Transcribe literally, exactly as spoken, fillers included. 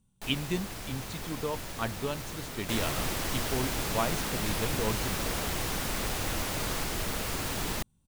Indian institute of advanced സ്റ്റഡിയാണ് ഇപ്പോൾ vice Regal ലോഡ്ജിലുള്ളത്.